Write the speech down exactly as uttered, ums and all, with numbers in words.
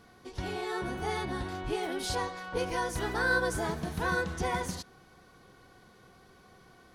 You can't, but then I hear him shout because my mama's at the front desk.